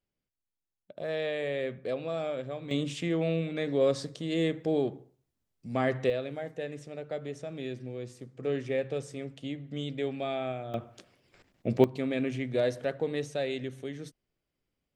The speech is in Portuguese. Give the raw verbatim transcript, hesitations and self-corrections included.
É, é uma realmente um negócio que, pô, martela e martela em cima da cabeça mesmo. Esse projeto, assim, o que me deu uma um pouquinho menos de gás para começar ele foi